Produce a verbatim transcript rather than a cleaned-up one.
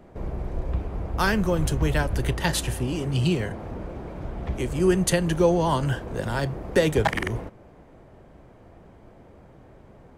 I'm going to wait out the catastrophe in here. If you intend to go on, then I beg of you,